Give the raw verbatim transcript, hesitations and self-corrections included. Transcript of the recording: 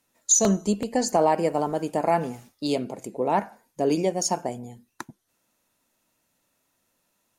Són típiques de l'àrea de la Mediterrània i, en particular, de l'illa de Sardenya.